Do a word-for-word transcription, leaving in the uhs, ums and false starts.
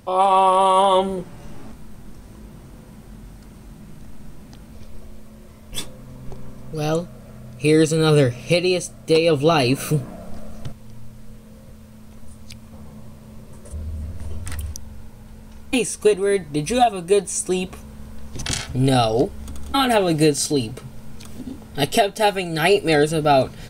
Um... Well, here's another hideous day of life. Hey Squidward, did you have a good sleep? No, I don't have a good sleep. I kept having nightmares about